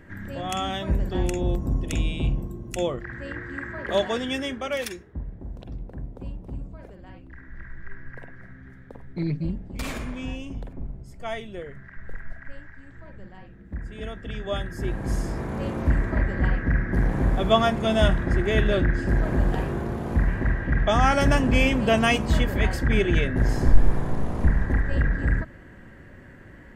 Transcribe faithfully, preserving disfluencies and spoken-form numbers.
One, two, three, four. Oh, kunin nyo na yung barrel. Mm-hmm. Give me Skyler. Thank you for the light. zero three one six. Thank you for the light. Abangan ko na. Sige, Lods. Pangalan ng game, The Night Shift Experience.